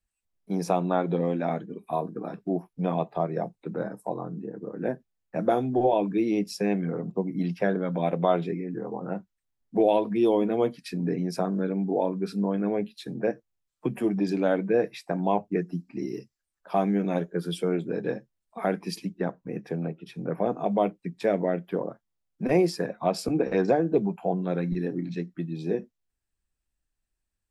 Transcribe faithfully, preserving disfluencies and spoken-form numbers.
İnsanlar da öyle algılar. Uh ne atar yaptı be falan diye böyle. Ya ben bu algıyı hiç sevmiyorum. Çok ilkel ve barbarca geliyor bana. Bu algıyı oynamak için de, insanların bu algısını oynamak için de bu tür dizilerde işte mafya tikliği, kamyon arkası sözleri, artistlik yapmayı tırnak içinde falan abarttıkça abartıyorlar. Neyse, aslında Ezel de bu tonlara girebilecek bir dizi.